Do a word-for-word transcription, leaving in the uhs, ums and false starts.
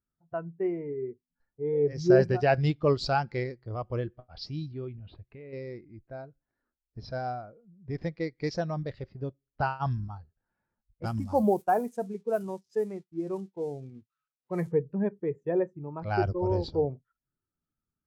bastante... Eh, Esa es de Jack Nicholson, que, que va por el pasillo y no sé qué y tal. Esa, dicen que, que esa no ha envejecido tan mal. Tan es que mal. Como tal, esa película no se metieron con, con efectos especiales, sino más claro, que todo con,